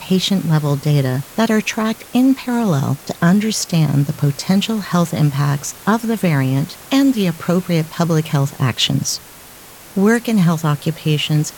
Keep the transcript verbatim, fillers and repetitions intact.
patient-level data that are tracked in parallel to understand the potential health impacts of the variant and the appropriate public health actions. Work and health occupations